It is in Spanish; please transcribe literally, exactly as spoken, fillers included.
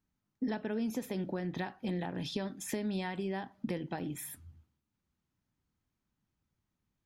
La provincia se encuentra en la región semiárida del país.